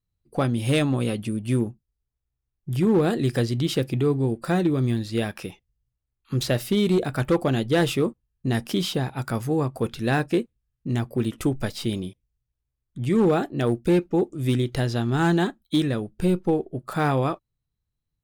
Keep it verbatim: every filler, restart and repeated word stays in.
kwa mihemo ya juu juu. Jua likazidisha kidogo ukali wa mionzi yake. Msafiri akatokwa na jasho na kisha akavua koti lake na kulitupa chini. Jua na upepo vilitazamana, ila upepo ukawa